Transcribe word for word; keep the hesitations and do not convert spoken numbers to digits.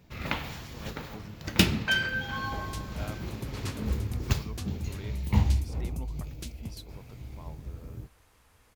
controleren of het systeem nog actief is of dat er bepaalde